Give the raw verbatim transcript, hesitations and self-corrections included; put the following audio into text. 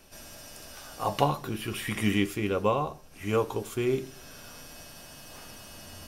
À part que sur celui que j'ai fait là-bas, j'ai encore fait